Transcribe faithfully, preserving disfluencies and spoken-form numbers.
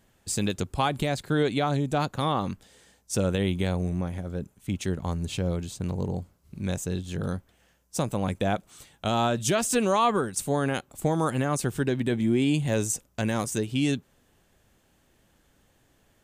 send it to podcast crew at yahoo dot com. So there you go. We might have it featured on the show, just in a little message or something like that. Uh, Justin Roberts, for an, former announcer for W W E, has announced that he